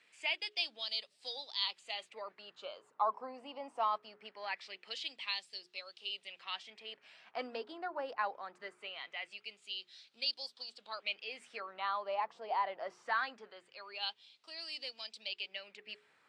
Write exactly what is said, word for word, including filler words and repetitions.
said that they wanted full access to our beaches. Our crews even saw a few people actually pushing past those barricades and caution tape and making their way out onto the sand. As you can see, Naples Police Department is here now. They actually added a sign to this area. Clearly, they want to make it known to people